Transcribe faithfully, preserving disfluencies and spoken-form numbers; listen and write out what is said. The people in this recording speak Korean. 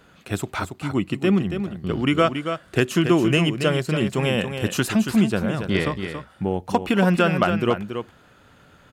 계속 바뀌고 있기 때문입니다. 그러니까 우리가, 우리가 대출도, 대출도 은행 입장에서는 일종의, 일종의 대출 상품이잖아요. 예, 그래서 예. 뭐 커피를 한 잔 만들어